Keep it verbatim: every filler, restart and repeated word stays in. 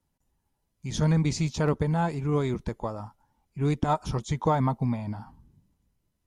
Gizonen bizi itxaropena hirurogei urtekoa da, hirurogeita zortzikoa emakumeena.